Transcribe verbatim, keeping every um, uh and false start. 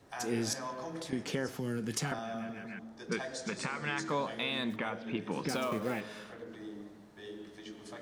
is to care for the tabernacle. The, the tabernacle and God's people. God's so people, right.